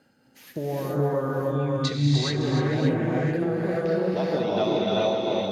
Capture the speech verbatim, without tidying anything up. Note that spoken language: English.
for you to break free. Luckily, no, no.